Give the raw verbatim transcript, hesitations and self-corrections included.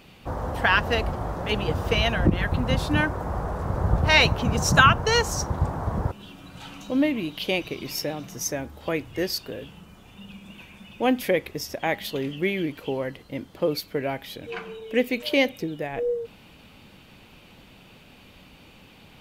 Traffic, maybe a fan or an air conditioner. Hey, can you stop this? Well, maybe you can't get your sound to sound quite this good. One trick is to actually re-record in post-production. But if you can't do that,